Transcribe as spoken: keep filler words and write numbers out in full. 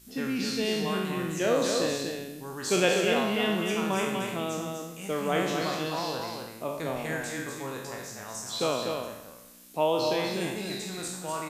to be sin who no sin, so that in him we might become the righteousness of God. Compared to before the text now. So, Paul is saying that